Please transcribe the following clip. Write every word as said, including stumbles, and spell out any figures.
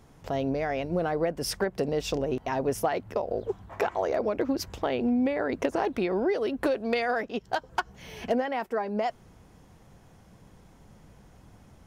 playing Mary. And when I read the script initially, I was like, oh, golly, I wonder who's playing Mary, because I'd be a really good Mary. And then after I met